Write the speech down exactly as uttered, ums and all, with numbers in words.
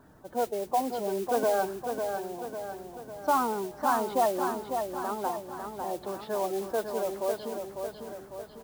特别恭请这个这个这个上上下游上下游郎来来主持我们这次的佛七。